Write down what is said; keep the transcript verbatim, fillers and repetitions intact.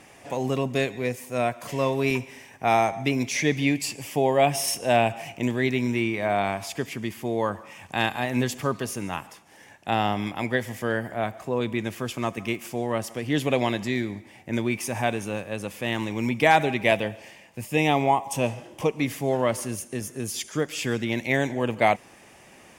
a little bit with uh, Chloe uh, being tribute for us uh, in reading the uh, scripture before, uh, and there's purpose in that. Um, I'm grateful for uh, Chloe being the first one out the gate for us, but here's what I want to do in the weeks ahead as a as a family. When we gather together, the thing I want to put before us is, is, is Scripture, the inerrant Word of God.